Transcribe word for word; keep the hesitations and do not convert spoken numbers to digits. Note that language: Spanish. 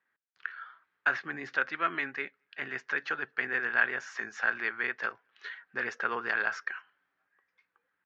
Administrativamente, el estrecho depende del área censal de Bethel, del estado de Alaska.